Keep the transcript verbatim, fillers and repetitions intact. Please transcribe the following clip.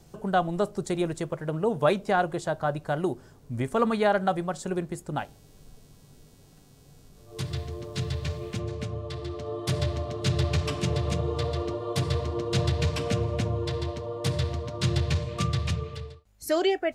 ముందస్తు చర్యలు చేపట్టడంలో వైద్య ఆరోగ్య శాఖ అధికారులు విఫలమయ్యారన్న విమర్శలు వినిపిస్తున్నాయి. సూర్యాపేట